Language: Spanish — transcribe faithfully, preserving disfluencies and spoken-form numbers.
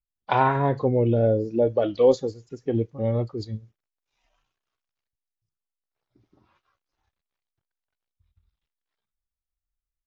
Ah, como las, las baldosas estas que le ponen a la cocina.